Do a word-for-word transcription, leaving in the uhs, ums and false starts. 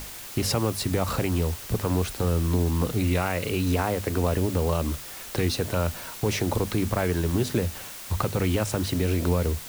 И сам от себя охренел, потому что, ну, я, я это говорю, да ладно. То есть это очень крутые, правильные мысли, которые я сам себе же и говорю.